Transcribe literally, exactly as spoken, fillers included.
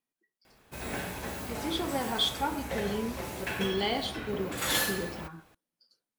It is alwer hast twa wiken lyn dat ik myn lêste berjocht ferstjoerd ha.